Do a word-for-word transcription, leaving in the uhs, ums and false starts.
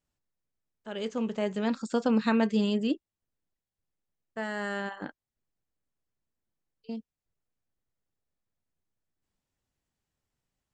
طريقتهم بتاعت زمان خاصة محمد هنيدي. ف إيه؟